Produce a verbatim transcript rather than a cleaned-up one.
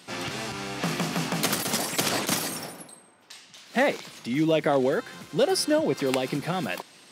Hey, do you like our work? Let us know with your like and comment.